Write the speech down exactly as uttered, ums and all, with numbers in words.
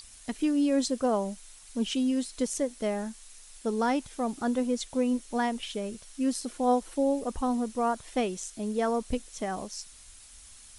A few years ago, when she used to sit there, the light from under his green lampshade used to fall full upon her broad face and yellow pigtails.